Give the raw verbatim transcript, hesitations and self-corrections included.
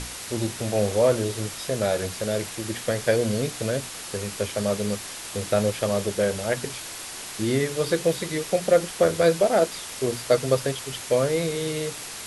tudo com bons olhos o cenário. Um cenário que o Bitcoin caiu muito, né? Que a gente está chamado no, a gente tá no chamado bear market. E você conseguiu comprar Bitcoin mais barato. Tipo, você está com bastante Bitcoin e